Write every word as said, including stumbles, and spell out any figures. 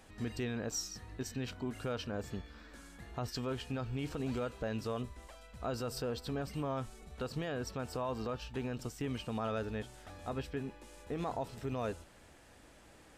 mit denen es ist nicht gut Kirschen essen. Hast du wirklich noch nie von ihnen gehört, Benson? Also das höre ich zum ersten Mal. Das Meer ist mein Zuhause. Solche Dinge interessieren mich normalerweise nicht. Aber ich bin immer offen für Neues.